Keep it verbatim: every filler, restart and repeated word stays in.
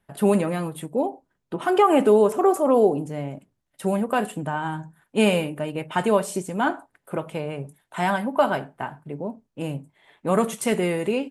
좋은 영향을 주고 또 환경에도 서로서로 이제 좋은 효과를 준다. 예, 그러니까 이게 바디워시지만 그렇게 다양한 효과가 있다. 그리고 예, 여러 주체들이